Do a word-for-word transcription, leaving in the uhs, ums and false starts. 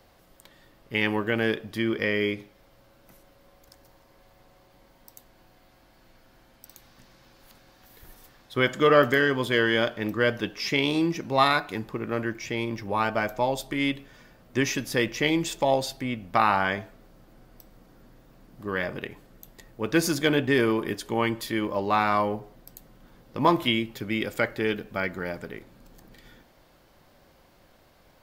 And we're going to do a So we have to go to our variables area and grab the change block and put it under change y by fall speed. This should say change fall speed by gravity. What this is going to do, it's going to allow the monkey to be affected by gravity.